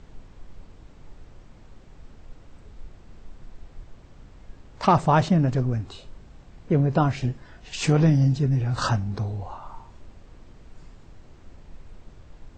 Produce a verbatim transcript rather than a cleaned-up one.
他发现了这个问题，因为当时学楞严经的人很多啊。